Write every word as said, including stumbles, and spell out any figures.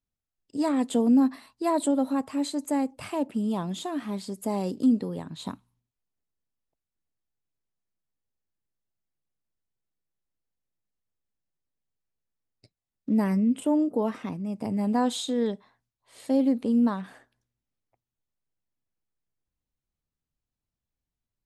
亚洲那亚洲的话，它是在太平洋上还是在印度洋上？南中国海内带，难道是菲律宾吗？